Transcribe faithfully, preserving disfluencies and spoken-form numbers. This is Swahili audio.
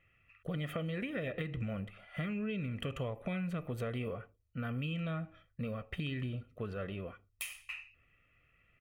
Kwenye familia ya Edmund, Henry ni mtoto wa kwanza kuzaliwa na Mina ni wa pili kuzaliwa.